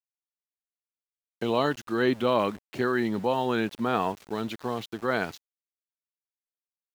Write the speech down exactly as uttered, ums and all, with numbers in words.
A large gray dog carrying a ball in its mouth runs across the grass.